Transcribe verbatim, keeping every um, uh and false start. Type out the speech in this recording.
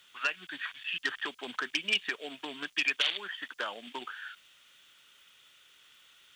за ниточку, сидя в теплом кабинете, он был на передовой всегда, он был